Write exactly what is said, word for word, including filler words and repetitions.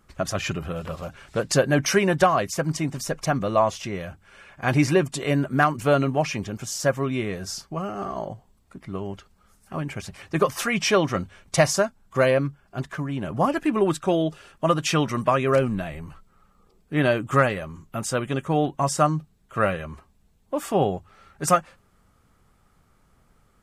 Perhaps I should have heard of her. But uh, no, Trina died seventeenth of September last year. And he's lived in Mount Vernon, Washington for several years. Wow. Good Lord. How interesting. They've got three children, Tessa, Graham and Karina. Why do people always call one of the children by your own name? You know, Graham. And so we're going to call our son Graham. What for? It's like...